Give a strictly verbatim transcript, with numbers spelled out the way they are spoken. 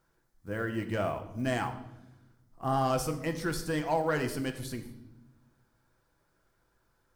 There you go. Now, uh, some interesting, already some interesting